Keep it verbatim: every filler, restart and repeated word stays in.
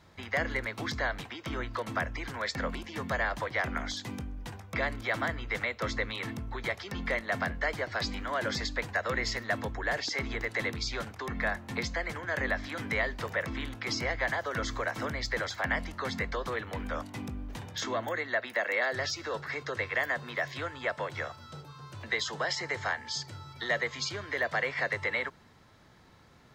Y darle me gusta a mi vídeo y compartir nuestro vídeo para apoyarnos. Can Yaman y Demet Özdemir, cuya química en la pantalla fascinó a los espectadores en la popular serie de televisión turca, están en una relación de alto perfil que se ha ganado los corazones de los fanáticos de todo el mundo. Su amor en la vida real ha sido objeto de gran admiración y apoyo de su base de fans. La decisión de la pareja de tener